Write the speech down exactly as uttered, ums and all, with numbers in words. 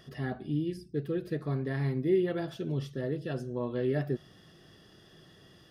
تبعیض به طور تکان دهنده یه بخش مشترک از واقعیت